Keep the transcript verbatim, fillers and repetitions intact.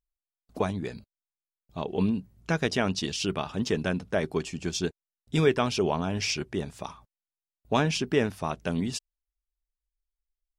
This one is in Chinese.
官员啊，我们大概这样解释吧，很简单的带过去，就是因为当时王安石变法，王安石变法等于